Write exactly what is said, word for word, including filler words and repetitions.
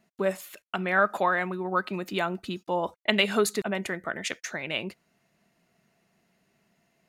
with AmeriCorps, and we were working with young people, and they hosted a mentoring partnership training.